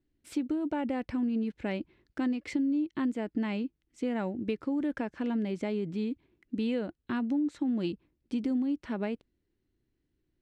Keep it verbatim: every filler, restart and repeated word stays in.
सिबो बादा थावनिनिफ्राय कानेक्सननि आनजाद नाय जेराव बेखौ रोखा खालामनाय जायो दि बेयो आबुं समै दिदोमै थाबाय